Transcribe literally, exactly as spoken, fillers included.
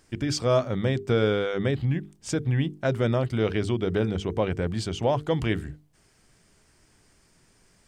L'été sera mainte, euh, maintenu cette nuit, advenant que le réseau de Bell ne soit pas rétabli ce soir comme prévu.